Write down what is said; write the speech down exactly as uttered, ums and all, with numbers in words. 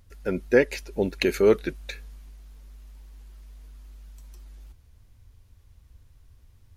Entdeckt und gefördert.